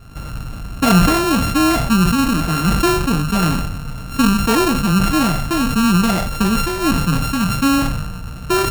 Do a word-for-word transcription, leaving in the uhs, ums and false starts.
本班列车已经抵达终点站，请所有乘客放行您的随身物品下车。